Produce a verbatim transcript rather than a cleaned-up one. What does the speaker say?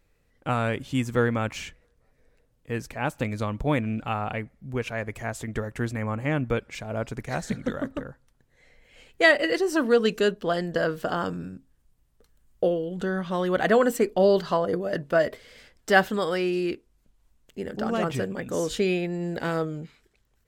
Uh, he's very much, his casting is on point, and uh, I wish I had the casting director's name on hand, but shout out to the casting director. Yeah, it, it is a really good blend of um, older Hollywood. I don't want to say old Hollywood, but definitely, you know, Don Legends. Johnson, Michael Sheen, um,